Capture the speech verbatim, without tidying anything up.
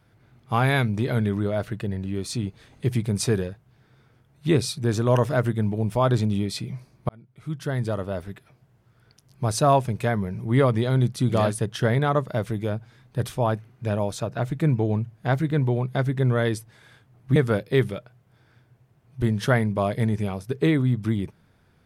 I am the only real African in the U F C, if you consider. Yes, there's a lot of African-born fighters in the U F C, but who trains out of Africa? Myself and Cameron, we are the only two guys yeah. that train out of Africa, that fight, that are South African-born, African-born, African-raised. We never, ever been trained by anything else. The air we breathe.